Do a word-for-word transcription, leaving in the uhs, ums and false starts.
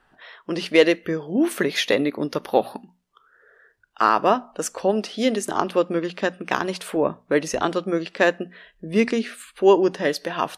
und ich werde beruflich ständig unterbrochen. Aber das kommt hier in diesen Antwortmöglichkeiten gar nicht vor, weil diese Antwortmöglichkeiten wirklich vorurteilsbehaftet